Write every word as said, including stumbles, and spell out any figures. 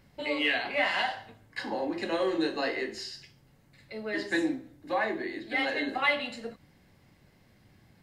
Yeah. Yeah. Come on, we can own that. Like it's. It was. It's been vibey. It's been yeah, like, it's been vibey to the.